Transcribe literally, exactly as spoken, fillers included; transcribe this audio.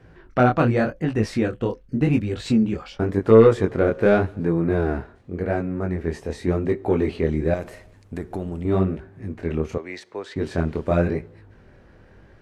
para paliar el desierto de vivir sin Dios. Ante todo se trata de una gran manifestación de colegialidad, de comunión entre los obispos y el Santo Padre.